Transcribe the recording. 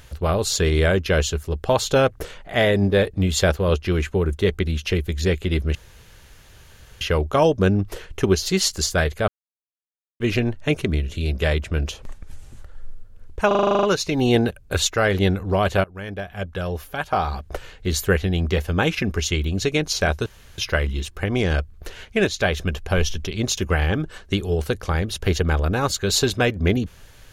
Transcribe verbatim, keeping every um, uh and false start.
Wales C E O Joseph Laposta and uh, New South Wales Jewish Board of Deputies Chief Executive Michelle Goldman to assist the state government vision and community engagement. Palestinian-Australian writer Randa Abdel Fattah is threatening defamation proceedings against South Australia's Premier. In a statement posted to Instagram, the author claims Peter Malinauskas has made many